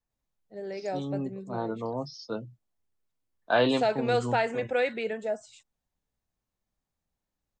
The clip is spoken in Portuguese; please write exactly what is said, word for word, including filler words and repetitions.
É legal os Sim, Padrinhos cara, Mágicos. nossa. Aí ele em Só que meus pais me conjunto. proibiram de assistir.